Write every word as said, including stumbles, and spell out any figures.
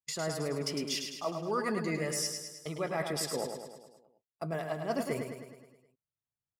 exercise the way we teach. Uh, we're going to do this. And he went back to his school. But another thing,